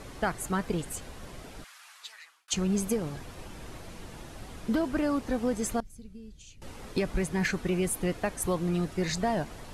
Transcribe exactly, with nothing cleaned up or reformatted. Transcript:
Так, смотрите. Я же ничего не сделала. Доброе утро, Владислав Сергеевич. Я произношу приветствие так, словно не утверждаю,